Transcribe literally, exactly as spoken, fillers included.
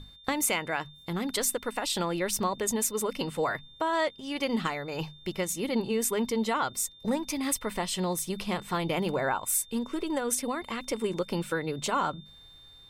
I'm Sandra, and I'm just the professional your small business was looking for. But you didn't hire me because you didn't use LinkedIn Jobs. LinkedIn has professionals you can't find anywhere else, including those who aren't actively looking for a new job,